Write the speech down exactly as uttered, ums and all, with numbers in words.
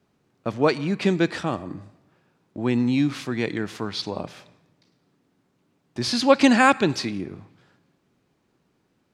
of what you can become when you forget your first love. This is what can happen to you